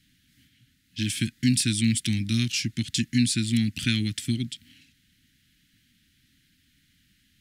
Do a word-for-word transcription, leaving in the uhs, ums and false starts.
J'ai fait une saison standard, je suis parti une saison après à Watford.